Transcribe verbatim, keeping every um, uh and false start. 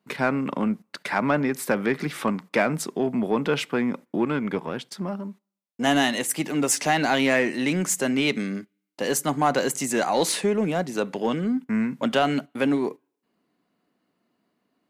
kann. Und kann man jetzt da wirklich von ganz oben runterspringen, ohne ein Geräusch zu machen? Nein, nein, es geht um das kleine Areal links daneben. Da ist nochmal, da ist diese Aushöhlung, ja, dieser Brunnen. Mhm. Und dann, wenn du